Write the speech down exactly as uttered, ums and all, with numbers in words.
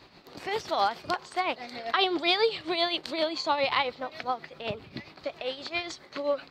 First of all, I forgot to say, I am really, really, really sorry I have not vlogged in for ages, but